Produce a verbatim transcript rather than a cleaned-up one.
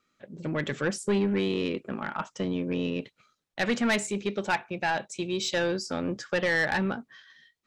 The more diversely you read, the more often you read. Every time I see people talking about T V shows on Twitter, I'm